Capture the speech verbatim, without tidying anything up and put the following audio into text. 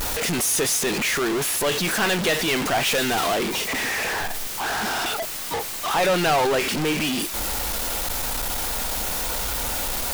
consistent truth. Like, you kind of get the impression that, like, I don't know, like, maybe